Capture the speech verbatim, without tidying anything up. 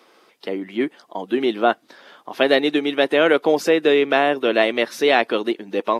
qui a eu lieu en deux mille vingt. En fin d'année deux mille vingt et un, le Conseil des maires de la M R C a accordé une dépense